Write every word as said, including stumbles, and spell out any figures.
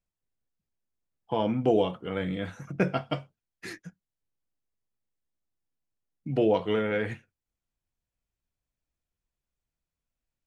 พร้อมบวกอะไรเงี้ยบวกเลย